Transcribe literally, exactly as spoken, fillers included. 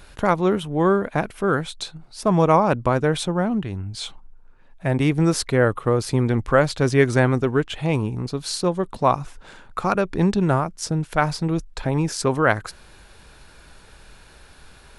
Travelers were, at first, somewhat awed by their surroundings, and even the Scarecrow seemed impressed as he examined the rich hangings of silver cloth, caught up into knots and fastened with tiny silver axes.